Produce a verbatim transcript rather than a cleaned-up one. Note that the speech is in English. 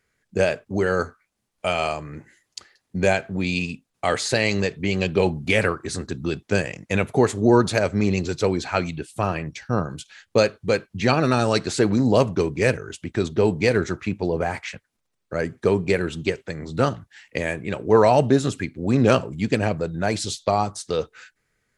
that we're um, that we are saying that being a go-getter isn't a good thing. And of course, words have meanings. It's always how you define terms. But but John and I like to say we love go-getters because go-getters are people of action, right? Go-getters get things done. And, you know, we're all business people. We know you can have the nicest thoughts, the